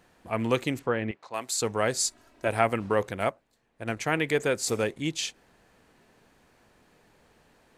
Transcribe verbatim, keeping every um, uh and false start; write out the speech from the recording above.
I'm looking for any clumps of rice that haven't broken up. And I'm trying to get that so that each